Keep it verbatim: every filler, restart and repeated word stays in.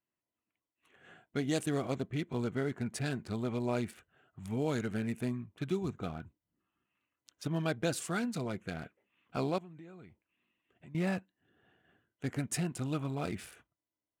But yet there are other people that are very content to live a life void of anything to do with God. Some of my best friends are like that. I love them dearly. And yet they're content to live a life